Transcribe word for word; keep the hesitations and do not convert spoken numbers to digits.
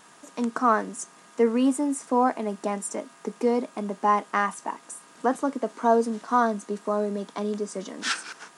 And cons, the reasons for and against it, the good and the bad aspects. Let's look at the pros and cons before we make any decisions.